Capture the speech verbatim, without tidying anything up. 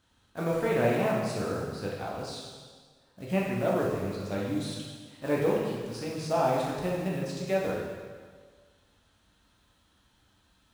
I'm afraid I am, sir, said Alice. I can't remember things as I used, and I don't keep the same size for ten minutes together.